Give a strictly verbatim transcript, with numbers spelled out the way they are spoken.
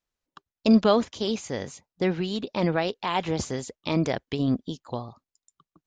In both cases, the read and write addresses end up being equal.